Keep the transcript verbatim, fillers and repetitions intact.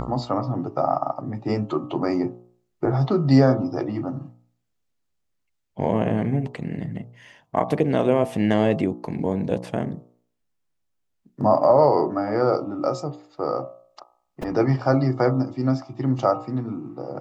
في مصر مثلا بتاع ميتين تلتمية في الحدود دي يعني تقريبا. هو ممكن يعني، أعتقد إن أغلبها في النوادي والكومباوندات، فاهم. ما اه ما هي للأسف، آه، يعني ده بيخلي فاهم في ناس كتير مش عارفين